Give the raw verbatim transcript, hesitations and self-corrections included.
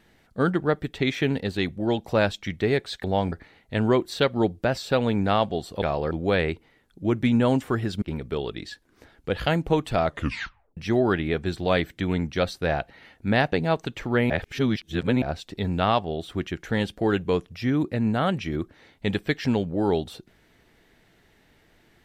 earned a reputation as a world-class Judaic scholar, and wrote several best-selling novels along the way, would be known for his making abilities. But Chaim Potok spent the majority of his life doing just that, mapping out the terrain of Jewish divinity in novels which have transported both Jew and non-Jew into fictional worlds.